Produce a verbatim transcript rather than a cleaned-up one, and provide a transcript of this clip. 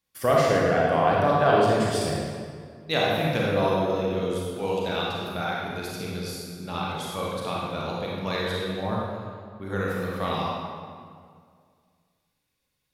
frustrated, I thought. I thought that was interesting. Yeah, I think that it all really goes boils down to the fact that this team is not just focused on developing players anymore. We heard it from the front office.